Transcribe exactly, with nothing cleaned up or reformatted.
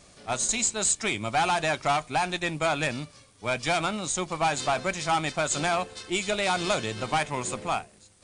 A ceaseless stream of Allied aircraft landed in Berlin, where Germans, supervised by British Army personnel, eagerly unloaded the vital supplies.